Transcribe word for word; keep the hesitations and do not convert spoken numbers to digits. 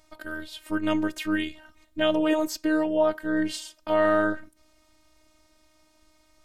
walkers for number three. Now the Wayland Spirit Walkers are